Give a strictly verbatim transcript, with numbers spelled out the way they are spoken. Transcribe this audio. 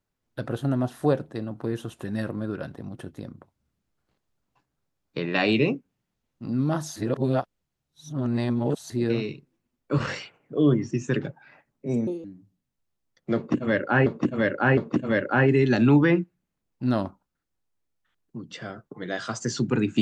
La persona más fuerte no puede sostenerme durante mucho tiempo. El aire. Más droga, sonemos. Eh, uy, uy, sí, cerca. Eh, no, a ver, ay, a ver, ay, a ver, aire, la nube. No. Pucha, me la dejaste súper difícil.